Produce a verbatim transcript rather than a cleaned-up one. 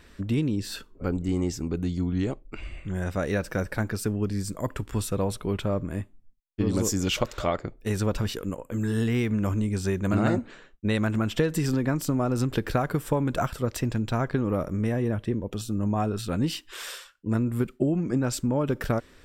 Denis. Beim Denis und bei der Julia. Ja, das war eh das Krankeste, wo die diesen Oktopus da rausgeholt haben, ey. Wie so, meinst du, diese Schottkrake? Ey, sowas habe ich im Leben noch nie gesehen. Man, Nein? Man, nee, man, man stellt sich so eine ganz normale, simple Krake vor mit acht oder zehn Tentakeln oder mehr, je nachdem, ob es eine normale ist oder nicht. Und dann wird oben in das Maul der Krake